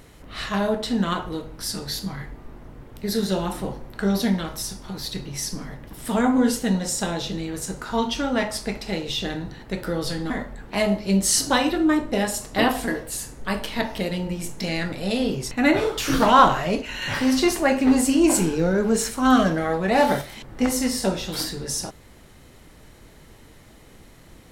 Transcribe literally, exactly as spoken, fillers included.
How to not look so smart. This was awful. Girls are not supposed to be smart. Far worse than misogyny, it was a cultural expectation that girls are not. And in spite of my best efforts, I kept getting these damn A's. And I didn't try. It was just like it was easy or it was fun or whatever. This is social suicide.